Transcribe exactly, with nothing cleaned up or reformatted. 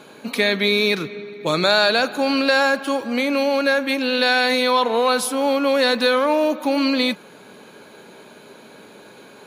كبير وما لكم لا تؤمنون بالله والرسول يدعوكم لت